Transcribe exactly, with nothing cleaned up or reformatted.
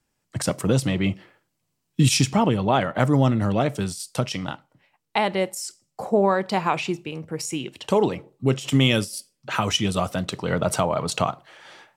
except for this maybe, she's probably a liar. Everyone in her life is touching that. And it's core to how she's being perceived. Totally. Which to me is how she is authentically, or that's how I was taught.